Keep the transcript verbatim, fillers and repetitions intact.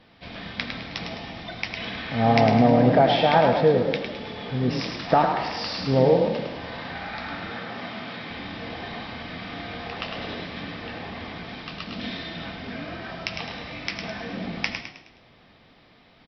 Oh no, and he got shadow too. And he's stuck slow.